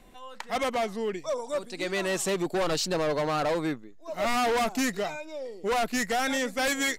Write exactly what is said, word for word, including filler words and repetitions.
Hapa bazuri. Utegemea na sasa hivi kuwa anashinda mara kwa mara au vipi? Ah, uhakika. Uhakika. Yaani sasa hivi